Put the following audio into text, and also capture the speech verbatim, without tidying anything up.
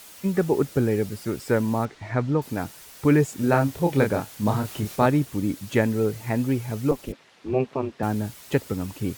ꯏꯪꯗꯕ ꯎꯠꯄ ꯂꯩꯔꯕꯁꯨ ꯁꯔ ꯃꯥꯔꯛ ꯍꯦꯚꯂꯣꯛꯅ ꯄꯨꯂꯤꯁ ꯂꯥꯟꯊꯣꯛꯂꯒ ꯃꯍꯥꯛꯀꯤ ꯄꯥꯔꯤ ꯄꯨꯔꯤ ꯖꯦꯅꯔꯦꯜ ꯍꯦꯟꯔꯤ ꯍꯦꯚꯂꯣꯛꯀꯤ ꯃꯣꯡꯐꯝ ꯇꯥꯟꯅ ꯆꯠꯄ ꯉꯝꯈꯤ꯫